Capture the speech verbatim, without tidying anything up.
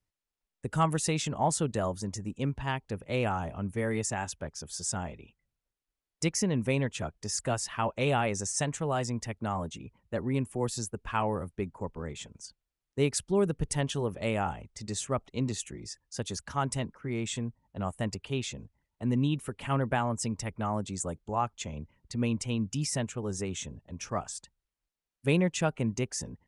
The conversation also delves into the impact of A I on various aspects of society. Dixon and Vaynerchuk discuss how A I is a centralizing technology that reinforces the power of big corporations. They explore the potential of A I to disrupt industries such as content creation and authentication, and the need for counterbalancing technologies like blockchain to maintain decentralization and trust. Vaynerchuk and Dixon